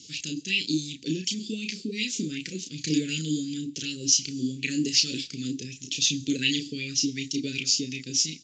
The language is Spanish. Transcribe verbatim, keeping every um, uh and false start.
bastante. Y el último juego que jugué fue Minecraft, aunque la verdad no, no he entrado así como grandes horas como antes. De hecho, hace un par de años jugaba así veinticuatro siete casi.